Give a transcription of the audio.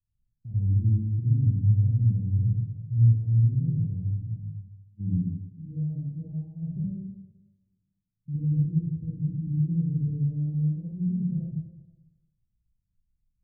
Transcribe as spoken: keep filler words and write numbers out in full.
Yeah, yeah, I think religious persecution is a big one, or, or even just